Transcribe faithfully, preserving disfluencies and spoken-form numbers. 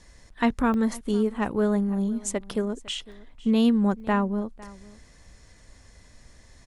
I promise thee that willingly, said Kilhuch. Name what thou wilt.